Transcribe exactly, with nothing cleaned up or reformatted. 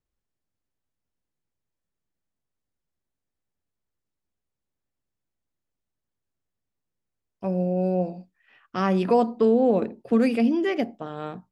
오, 아, 이것도 고르기가 힘들겠다.